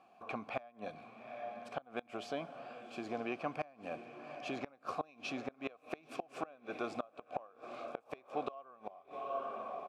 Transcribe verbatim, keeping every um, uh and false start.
companion. It's kind of interesting. She's going to be a companion. She's going to cling. She's going to be a faithful friend that does not depart, a faithful daughter-in-law.